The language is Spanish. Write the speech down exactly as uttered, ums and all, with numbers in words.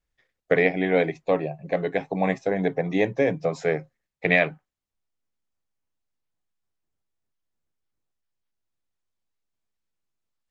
perdías el hilo de la historia. En cambio, que es como una historia independiente, entonces, genial.